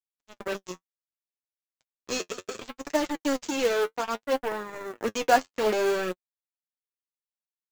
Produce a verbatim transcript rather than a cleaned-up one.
Et, et, et je voudrais ajouter aussi euh, par rapport au, au débat sur le,